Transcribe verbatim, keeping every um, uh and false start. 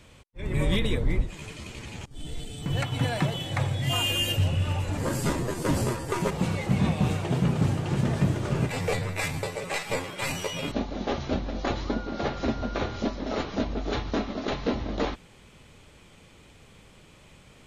video video